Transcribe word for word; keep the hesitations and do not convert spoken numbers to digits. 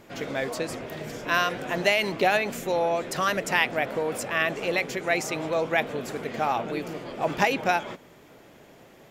Electric motors, um, and then going for time attack records and electric racing world records with the car. We've, on paper,